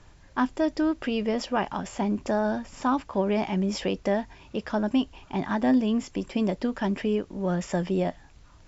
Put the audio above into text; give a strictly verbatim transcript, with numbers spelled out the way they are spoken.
after two previous right of centre south Korean administrators economic and other links between the two countries were severed